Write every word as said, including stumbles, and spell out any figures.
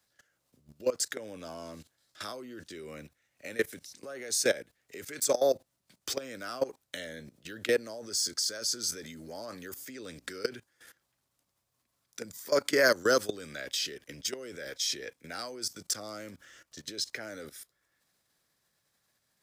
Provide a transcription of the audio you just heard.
what's going on, how you're doing, and if it's, like I said, if it's all playing out and you're getting all the successes that you want and you're feeling good, then fuck yeah, revel in that shit. Enjoy that shit. Now is the time to just kind of